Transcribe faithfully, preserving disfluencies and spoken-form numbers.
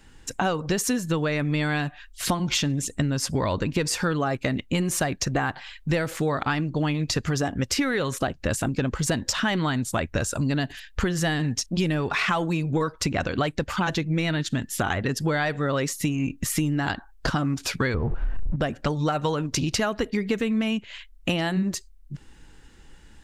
oh, this is the way Amira functions in this world. It gives her like an insight to that. Therefore, I'm going to present materials like this. I'm going to present timelines like this. I'm going to present, you know, how we work together. Like the project management side is where I've really see, seen that come through, like the level of detail that you're giving me and